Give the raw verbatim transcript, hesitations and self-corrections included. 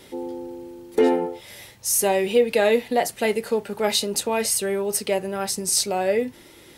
So here we go, let's play the chord progression twice through all together nice and slow.